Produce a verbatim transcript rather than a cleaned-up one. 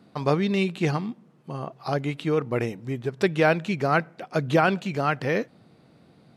संभव ही नहीं कि हम आगे की ओर बढ़ें। जब तक ज्ञान की गांठ, अज्ञान की गांठ है,